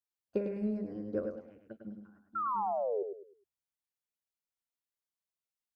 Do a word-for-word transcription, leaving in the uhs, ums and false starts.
给人也能留下一个很好的印象。